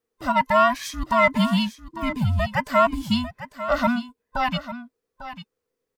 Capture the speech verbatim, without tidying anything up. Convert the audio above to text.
भवता श्रुताभिः विभिन्नकथाभिः अहं परिहं